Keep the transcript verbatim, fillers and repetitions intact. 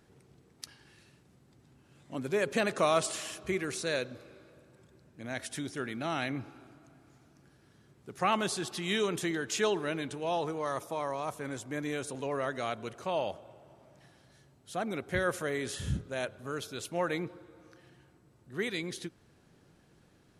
On the day of Pentecost, Peter said in Acts two thirty-nine, "The promise is to you and to your children and to all who are afar off, and as many as the Lord our God would call." So I'm going to paraphrase that verse this morning. Greetings to